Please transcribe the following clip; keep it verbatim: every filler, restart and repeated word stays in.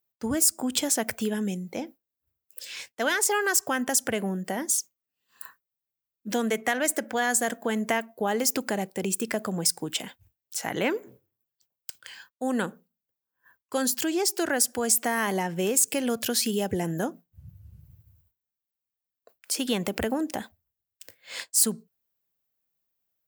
¿Tú escuchas activamente? Te voy a hacer unas cuantas preguntas donde tal vez te puedas dar cuenta cuál es tu característica como escucha. ¿Sale? Uno, ¿construyes tu respuesta a la vez que el otro sigue hablando? Siguiente pregunta.